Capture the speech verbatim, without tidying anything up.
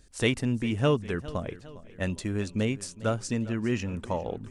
Satan beheld their plight, and to his mates thus in derision called,